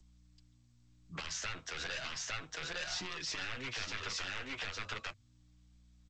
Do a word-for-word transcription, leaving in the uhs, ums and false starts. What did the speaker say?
Bastante, o sea, bastante, o sea, si, si alguien que hace, si alguien que hace tratar